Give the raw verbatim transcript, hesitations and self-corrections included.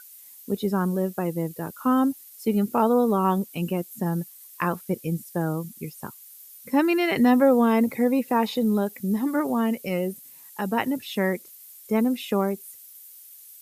which is on live by viv dot com, so you can follow along and get some outfit inspo yourself. Coming in at number one, curvy fashion look number one is a button-up shirt, denim shorts,